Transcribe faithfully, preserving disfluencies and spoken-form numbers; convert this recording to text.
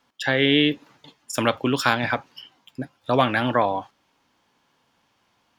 ใช้สำหรับคุณลูกค้าไงครับ น ระหว่างนั่งรอ